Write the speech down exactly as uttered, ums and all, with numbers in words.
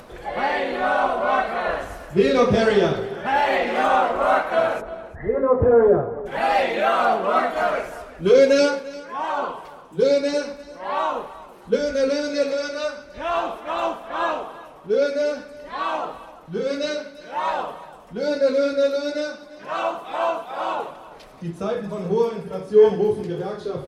Pay your workers! Velo carrier! Pay your workers! Velo carrier! Pay your workers! Löhne! Rauf! Löhne! Rauf! Löhne, Löhne, Löhne! Rauf, rauf, rauf! Löhne! Rauf! Löhne! Rauf! Löhne, Löhne, Löhne! Rauf, rauf, rauf! Die Zeiten von hoher Inflation rufen Gewerkschaften